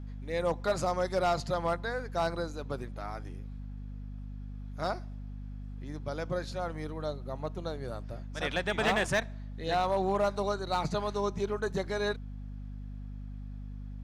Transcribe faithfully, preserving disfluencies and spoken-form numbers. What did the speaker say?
నేను ఒక్క సమైక్య రాష్ట్రం అంటే కాంగ్రెస్ దెబ్బతింటా అది ఇది భలే ప్రశ్న. మీరు కూడా గమ్మత్తున్నది మీద అంతా ఊరంతా రాష్ట్రం అంతా తీరుంటే జగ్గరే